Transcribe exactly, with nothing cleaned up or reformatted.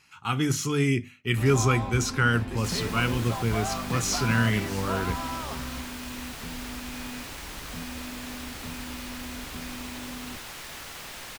Obviously, it feels like this card plus Survival of the Fittest plus Cenarian Ward.